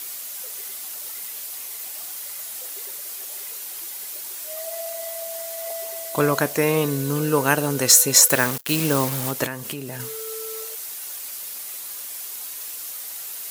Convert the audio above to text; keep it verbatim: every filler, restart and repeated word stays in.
Colócate en un lugar donde estés tranquilo o tranquila.